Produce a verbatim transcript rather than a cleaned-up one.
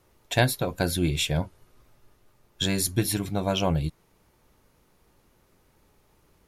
Często okazuje się, że jest zbyt zrównoważone